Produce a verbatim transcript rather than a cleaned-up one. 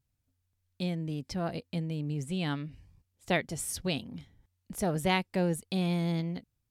in the toy in the museum start to swing. So Zach goes in